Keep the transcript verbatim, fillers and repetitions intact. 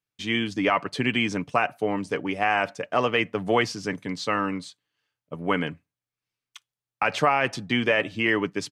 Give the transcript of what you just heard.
use the opportunities and platforms that we have to elevate the voices and concerns of women. I try to do that here with this